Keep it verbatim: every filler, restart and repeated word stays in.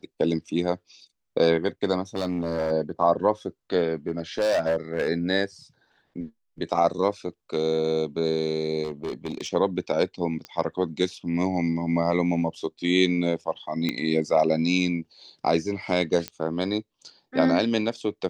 بتتكلم فيها. آآ غير كده مثلًا آه، بتعرّفِك آه، بمشاعر الناس، بتعرّفِك آه، ب ب بالإشارات بتاعتهم، بتحركات جسمهم، هم هل هم مبسوطين، فرحاني زعلانين، عايزين حاجة، فاهماني؟ يعني إمم. علم النفس والتف